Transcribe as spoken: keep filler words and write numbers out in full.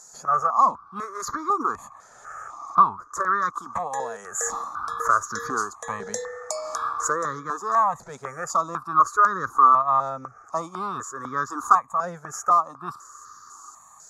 And I was like, oh, you speak English? Oh, teriyaki boys. Fast and Furious, baby. So yeah, he goes, yeah, I speak English. I lived in Australia for um, eight years. And he goes, in fact, I even started this